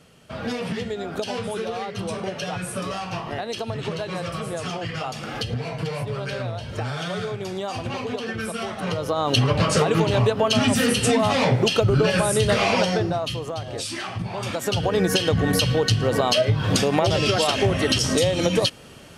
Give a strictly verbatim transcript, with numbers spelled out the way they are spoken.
Mimi ni kama mmoja wa watu wa Bobak. Yaani kama niko ndani ya timu ya Bobak. Sio unaelewa? Kwa hiyo ni unyama, nimekuja kumsupport brother wangu. Aliponiambia bwana anafungua duka Dodoma nini na ninapenda aso zake. Kwa nikasema kwa nini nisiende kumsupport brother wangu? Ndio maana nilikuwa support. Eh, nimetoa